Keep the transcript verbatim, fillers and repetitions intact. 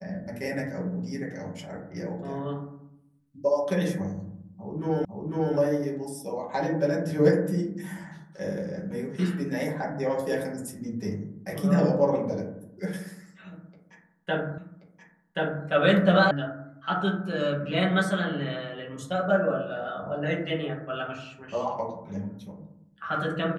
آه، مكانك او مديرك او مش عارف ايه او بتاع. اه. ده واقعي شويه. اقول له اقول له امم. والله بص، هو حال البلد دلوقتي آه، ما يوحيش بان اي حد يقعد فيها خمس سنين تاني، اكيد هبقى اه. بره البلد. طب طب انت بقى حاطط بلان مثلا ل- للمستقبل، ولا ولا ايه الدنيا، ولا مش اه، مش حاطط بلان ان شاء الله. حاطط كام